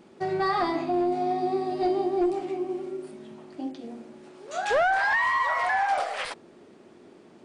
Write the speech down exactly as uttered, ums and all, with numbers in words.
My hands. Thank you.